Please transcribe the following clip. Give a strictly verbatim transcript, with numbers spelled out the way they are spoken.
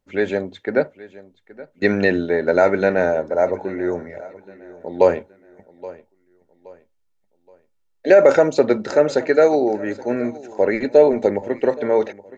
ليجند كده. دي من ال- الالعاب اللي انا بلعبها كل يوم يعني. والله لعبة خمسة ضد خمسة كده، وبيكون في خريطة وانت المفروض تروح تموت